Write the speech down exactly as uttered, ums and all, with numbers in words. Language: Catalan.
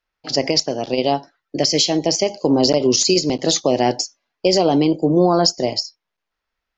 Aquesta darrera, de seixanta-set coma zero sis metres quadrats, és element comú a les tres.